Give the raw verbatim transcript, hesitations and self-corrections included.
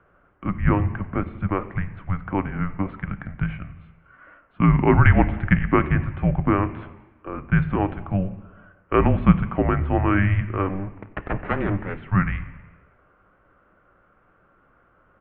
of young competitive athletes with cardiovascular conditions. So I really wanted to get you back here to talk about uh, this article and also to comment on a um, companion piece, really,